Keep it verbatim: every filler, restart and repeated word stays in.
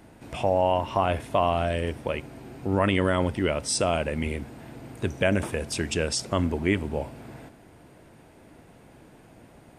paw, high five, like running around with you outside. I mean, the benefits are just unbelievable.